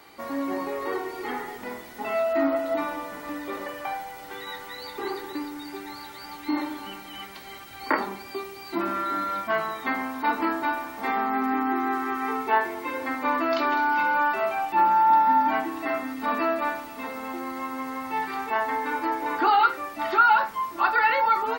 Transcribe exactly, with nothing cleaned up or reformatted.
Cook! Cook! Are there any more